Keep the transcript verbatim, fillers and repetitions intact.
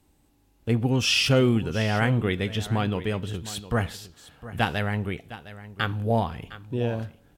They will show that they are angry. They just might not be able to express that they're angry and why. Yeah.